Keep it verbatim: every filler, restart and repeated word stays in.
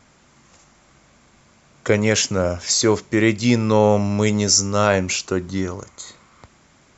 конечно все впереди но мы не знаем что делать